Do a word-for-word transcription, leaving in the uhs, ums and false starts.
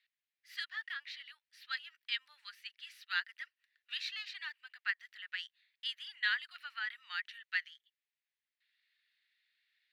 శుభాకాంక్షలు స్వయం ఎంఓఓసికి స్వాగతం. విశ్లేషణాత్మక పద్ధతులపై ఇది నాలుగవ వారం మాడ్యూల్ పది.